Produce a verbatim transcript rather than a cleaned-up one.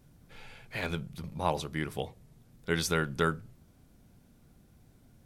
Man, the, the models are beautiful. They're just they're they're